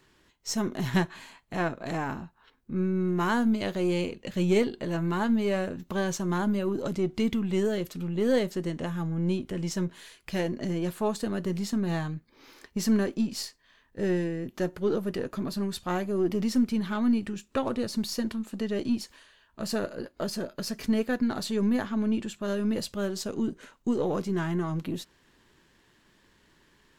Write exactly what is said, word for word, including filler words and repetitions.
som er, er, er meget mere real, real, eller meget mere, breder sig meget mere ud, og det er det, du leder efter. Du leder efter den der harmoni, der ligesom kan, øh, jeg forestiller mig, at det ligesom er, ligesom når is, øh, der bryder, hvor der kommer sådan nogle sprækker ud. Det er ligesom din harmoni, du står der som centrum for det der is, og så, og så, og så knækker den, og så jo mere harmoni du spreder, jo mere spreder det sig ud, ud over dine egne omgivelser.